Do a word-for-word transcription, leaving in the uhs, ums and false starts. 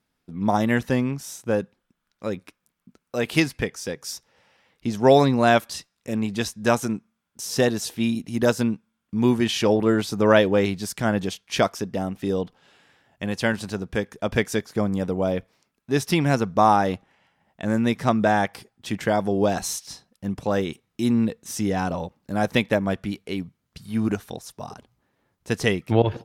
minor things that, like, like his pick six. He's rolling left, and he just doesn't set his feet. He doesn't move his shoulders the right way. He just kind of just chucks it downfield, and it turns into the pick a pick six going the other way. This team has a bye, and then they come back to travel west and play in Seattle, and I think that might be a beautiful spot to take well,